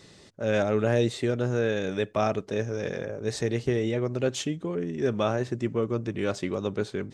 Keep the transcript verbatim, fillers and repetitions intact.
eh, algunas ediciones de, de partes de, de series que veía cuando era chico y demás, ese tipo de contenido así cuando empecé.